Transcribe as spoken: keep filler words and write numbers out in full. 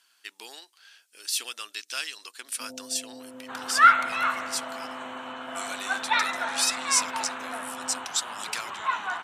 Et bon, euh, si on va dans le détail, on doit quand même faire attention et puis penser un peu à la condition cadre. Le Valais est une terre d'industrie, ça représente vingt-cinq pour cent, un quart du